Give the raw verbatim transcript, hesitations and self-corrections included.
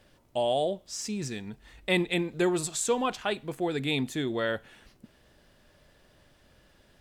all season. And and there was so much hype before the game too, where